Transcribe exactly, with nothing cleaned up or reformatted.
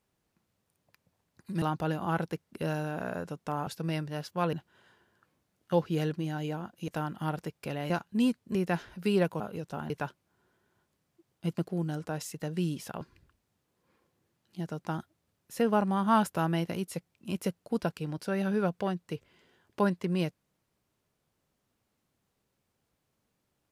Meillä on paljon artik- äh, tota, sitä meidän pitäisi valita ohjelmia ja jotain artikkeleja. Ja niitä, niitä viidakolla jotain, niitä, että me kuunneltaisiin sitä viisautta. Ja tota, se varmaan haastaa meitä itse, itse kutakin, mutta se on ihan hyvä pointti, pointti miettiä.